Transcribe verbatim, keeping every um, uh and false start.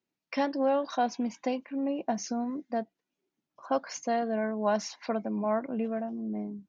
Cantwell has mistakenly assumed that Hochstetter was for the more liberal men.